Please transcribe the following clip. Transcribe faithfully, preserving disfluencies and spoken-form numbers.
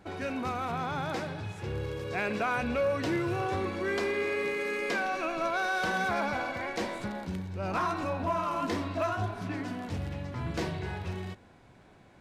And I know you won't realize that I'm the one who loves you.